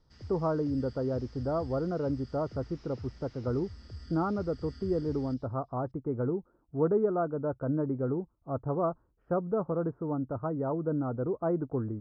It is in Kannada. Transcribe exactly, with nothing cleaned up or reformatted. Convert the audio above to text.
ಹಾಳೆಯಿಂದ ತಯಾರಿಸಿದ ವರ್ಣರಂಜಿತ ಸಚಿತ್ರ ಪುಸ್ತಕಗಳು, ಸ್ನಾನದ ತೊಟ್ಟಿಯಲ್ಲಿಡುವಂತಹ ಆಟಿಕೆಗಳು, ಒಡೆಯಲಾಗದ ಕನ್ನಡಿಗಳು ಅಥವಾ ಶಬ್ದ ಹೊರಡಿಸುವಂತಹ ಯಾವುದನ್ನಾದರೂ ಆಯ್ದುಕೊಳ್ಳಿ.